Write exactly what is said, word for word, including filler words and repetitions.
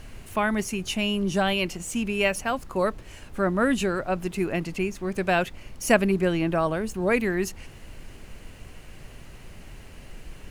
Pharmacy chain giant C V S Health Corp for a merger of the two entities worth about seventy billion dollars. Reuters